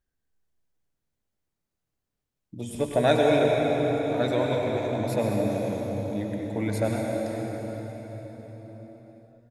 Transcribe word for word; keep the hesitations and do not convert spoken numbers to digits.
بالظبط، انا عايز اقول لك عايز اقول لك ان احنا مثلا يمكن كل سنه